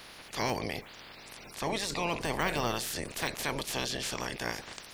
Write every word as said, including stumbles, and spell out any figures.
Call with me. So we just going up there regular to see, take temperatures and shit like that.